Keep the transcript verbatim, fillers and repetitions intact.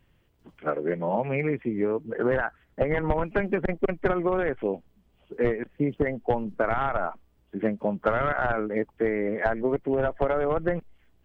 Claro que no, Mili, si yo, mira, en el momento en que se encuentre algo de eso, eh, si se encontrara, si se encontrara al, este, algo que estuviera fuera de orden,